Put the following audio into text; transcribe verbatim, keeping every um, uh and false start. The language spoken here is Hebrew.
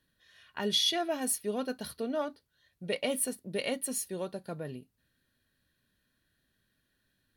על שבע הספירות התחתונות בעץ, בעץ הספירות הקבלי.